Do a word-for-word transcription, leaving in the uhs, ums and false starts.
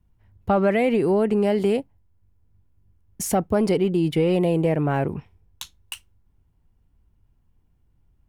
Fabrairu wodi nyalde sappo e ɗiɗi jo'enai nder maru.